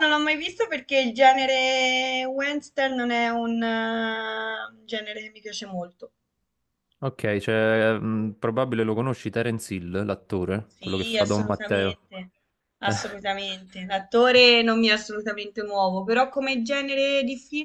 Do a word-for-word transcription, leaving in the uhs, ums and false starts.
non l'ho mai visto perché il genere western non è un eh, genere che mi piace molto. Ok, cioè, mh, probabile lo conosci Terence Hill, l'attore, quello che Sì, fa Don Matteo. assolutamente, assolutamente. L'attore non mi è assolutamente nuovo, però come genere di film